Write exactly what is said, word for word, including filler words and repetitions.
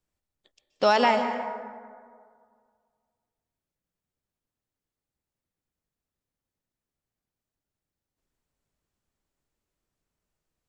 Todas las...